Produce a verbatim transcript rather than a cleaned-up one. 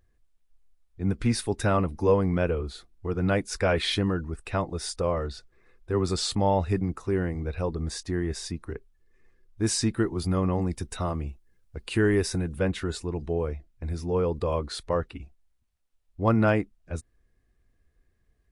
In the peaceful town of Glowing Meadows, where the night sky shimmered with countless stars, there was a small hidden clearing that held a mysterious secret. This secret was known only to Tommy, a curious and adventurous little boy, and his loyal dog Sparky. One night, as